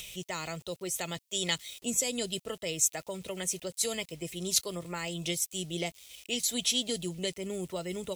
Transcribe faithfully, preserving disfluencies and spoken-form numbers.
di Taranto questa mattina in segno di protesta contro una situazione che definiscono ormai ingestibile. Il suicidio di un detenuto avvenuto